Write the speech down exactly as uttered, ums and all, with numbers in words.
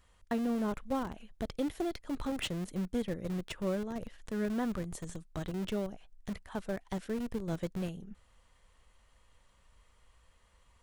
I know not why, but infinite compunctions embitter in mature life the remembrances of budding joy, and cover every beloved name.